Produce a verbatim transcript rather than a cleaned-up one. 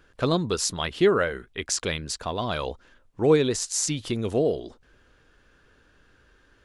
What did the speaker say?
"Columbus, my hero," exclaims Carlyle, "royalist seeking of all."